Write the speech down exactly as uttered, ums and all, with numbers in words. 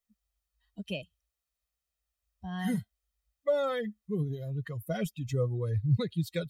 Okay. Bye. Bye. Oh, yeah, look how fast you drove away. Like he's got